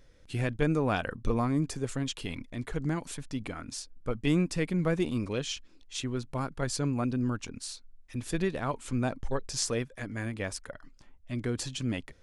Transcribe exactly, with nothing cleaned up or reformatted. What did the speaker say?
He had been the latter, belonging to the French king, and could mount fifty guns, but being taken by the English, she was bought by some London merchants, and fitted out from that port to slave at Madagascar, and go to Jamaica.